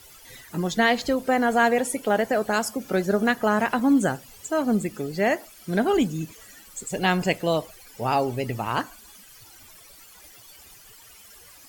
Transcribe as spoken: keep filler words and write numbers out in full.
A možná ještě úplně na závěr si kladete otázku, proč zrovna Klára a Honza. Co, Honziku, že? Mnoho lidí se nám řeklo, wow, vy dva?